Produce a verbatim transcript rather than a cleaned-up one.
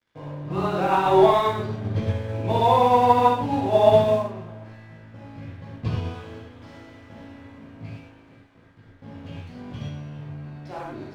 but I want more war. Time